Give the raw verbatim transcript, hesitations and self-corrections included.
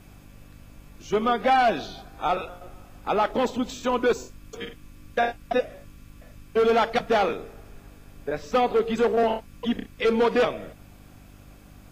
Je m'engage à, à la construction de, de la capitale, des centres qui seront équipés et modernes,